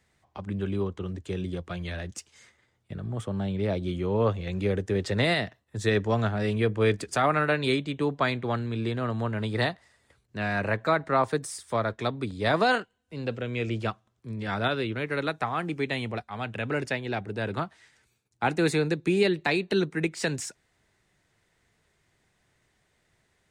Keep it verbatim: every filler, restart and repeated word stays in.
அப்படின்னு சொல்லி ஒருத்தர் வந்து கேள்வி கேட்பாங்க. யாராச்சும் என்னமோ சொன்னாங்களே, ஐயோ எங்கேயோ எடுத்து வச்சனே, சரி போங்க, அது எங்கேயோ போயிடுச்சு. Seven hundred eighty two point one மில்லியனோ என்னமோ நினைக்கிறேன். Record profits for a club எவர் இந்த பிரீமியர் லீக்கா. அதாவது யுனைடெட்லாம் தாண்டி போயிட்டாங்க போல. அவன் ட்ரெபிள் அடிச்சாங்கல்ல, அப்படி தான் இருக்கும். அடுத்த விஷயம் வந்து பிஎல் டைட்டில் ப்ரிடிக்ஷன்ஸ்.